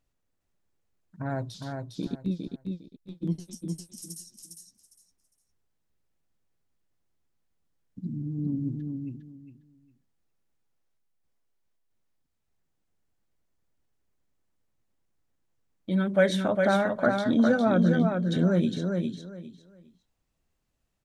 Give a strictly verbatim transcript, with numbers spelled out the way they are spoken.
Aqui. Hum. E não pode faltar coquinha gelada, né? De leite, de leite.